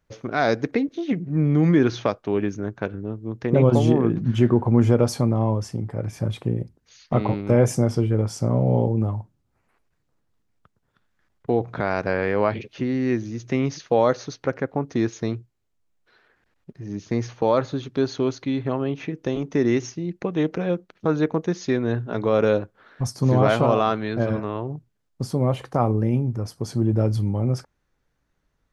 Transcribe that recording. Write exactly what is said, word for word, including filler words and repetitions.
Ah, depende de inúmeros fatores, né, cara? Não, não tem Não, nem mas como. di- digo como geracional, assim, cara. Você acha que Sim. acontece nessa geração ou não? Pô, cara, eu acho que existem esforços para que aconteça, hein? Existem esforços de pessoas que realmente têm interesse e poder para fazer acontecer, né? Agora, Mas tu se não vai acha, rolar mesmo ou é, não. mas tu não acha que tá além das possibilidades humanas?